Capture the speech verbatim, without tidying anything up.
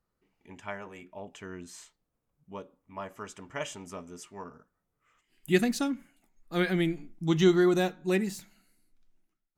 entirely alters what my first impressions of this were. Do you think so? I mean, would you agree with that, ladies?